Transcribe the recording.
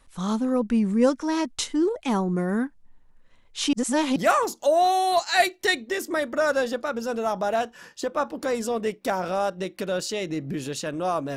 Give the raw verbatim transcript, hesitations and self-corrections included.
Father'll be real glad too, Elmer. She's a... Yes! Oh! Hey, take this, my brother! J'ai pas besoin de l'arbalète. Je sais pas pourquoi ils ont des carottes, des crochets et des bûches de chêne noir, mais